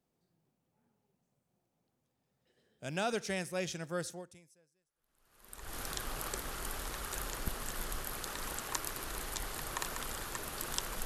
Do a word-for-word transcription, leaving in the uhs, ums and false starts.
Another translation of verse fourteen says this.